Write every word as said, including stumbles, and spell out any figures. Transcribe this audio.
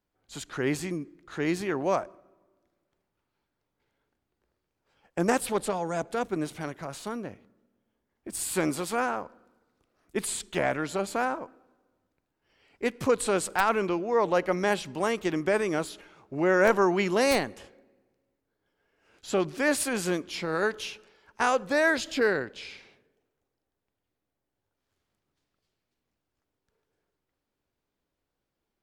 Is this crazy, crazy or what? And that's what's all wrapped up in this Pentecost Sunday. It sends us out. It scatters us out. It puts us out into the world like a mesh blanket embedding us wherever we land. So this isn't church. Out there's church.